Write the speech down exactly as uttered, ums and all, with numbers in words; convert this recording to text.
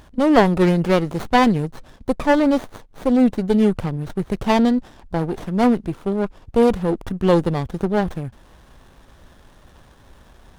No longer in dread of the Spaniards, the colonists saluted the newcomers with the cannon by which a moment before they had hoped to blow them out of the water.